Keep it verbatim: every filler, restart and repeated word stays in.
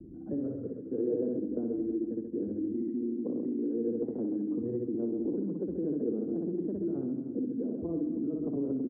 في عيادات الفاميلي ريزيدنسي اند الجي بي وفي عيادات الكوميونتي هيلث وفي المستشفيات ايضا، لكن بشكل عام الأطفال يلقحوا عند